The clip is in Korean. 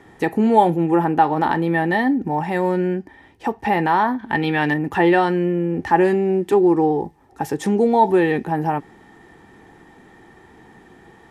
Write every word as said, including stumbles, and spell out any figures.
이제 공무원 공부를 한다거나 아니면은 뭐 해운 협회나 아니면은 관련 다른 쪽으로 가서 중공업을 간 사람